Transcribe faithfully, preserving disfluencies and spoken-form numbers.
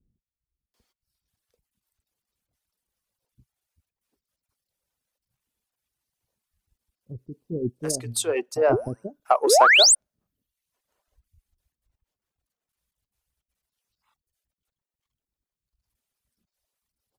Est-ce que tu as été Est-ce que tu as été à, à, à Osaka?